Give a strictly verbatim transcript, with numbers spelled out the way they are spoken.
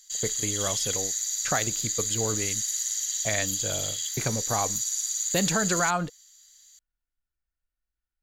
quickly, or else it'll try to keep absorbing and uh, become a problem. Then turns around